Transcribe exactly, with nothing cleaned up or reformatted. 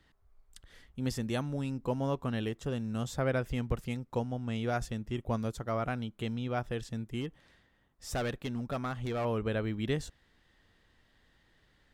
Y me sentía muy incómodo con el hecho de no saber al cien por ciento cómo me iba a sentir cuando esto acabara, ni qué me iba a hacer sentir saber que nunca más iba a volver a vivir eso.